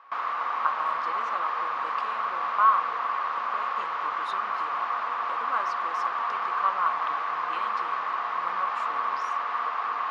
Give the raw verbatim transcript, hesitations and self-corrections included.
Abangyeriza bakombeka engo mpango okwehinguruza omugyera eru bazikozesa kutegyeka abantu omu byengyenda hamwe n'obushubuzi.